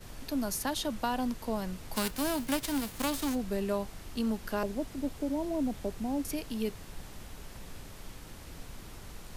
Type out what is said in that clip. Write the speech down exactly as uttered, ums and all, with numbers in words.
на Саша Барън Коен, който е облечен в розово бельо и му казва, че дъщеря му е на петнайсет и е